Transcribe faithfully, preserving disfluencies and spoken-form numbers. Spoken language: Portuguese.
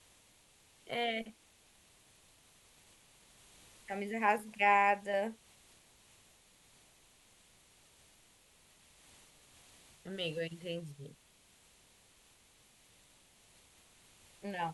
É, camisa rasgada. Amigo, eu entendi. Não.